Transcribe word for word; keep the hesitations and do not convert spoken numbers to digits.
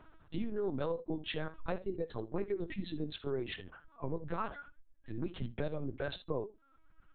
You know, Mel, old chap, I think that's a regular piece of inspiration. Oh, well, got it. And we can bet on the best boat.